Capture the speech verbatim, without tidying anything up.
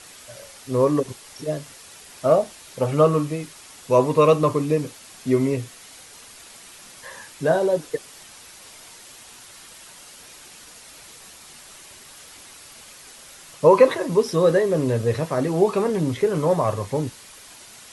نقول له خلاص يعني. اه رحنا له البيت وابوه طردنا كلنا يوميها. لا لا دي- هو كان خايف، بص هو دايما بيخاف عليه، وهو كمان المشكله ان هو معرفهمش.